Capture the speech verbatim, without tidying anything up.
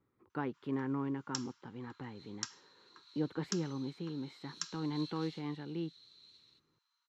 kaikkina noina kammottavina päivinä, jotka sieluni silmissä toinen toiseensa liittyvät.